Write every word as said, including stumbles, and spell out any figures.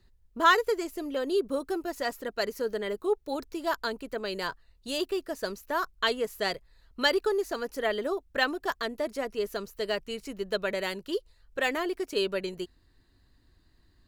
భారతదేశంలోని భూకంప శాస్త్ర పరిశోధనలకు పూర్తిగా అంకితమైన ఏకైక సంస్థ ఐఎస్ఆర్, మరికొన్ని సంవత్సరాలలో ప్రముఖ అంతర్జాతీయ సంస్థగా తీర్చిదిద్దబడడానికి ప్రణాళిక చేయబడింది.